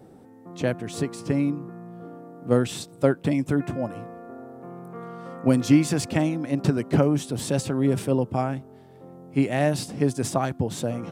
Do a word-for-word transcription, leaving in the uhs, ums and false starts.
chapter sixteen, verse thirteen through twenty. When Jesus came into the coast of Caesarea Philippi, he asked his disciples, saying,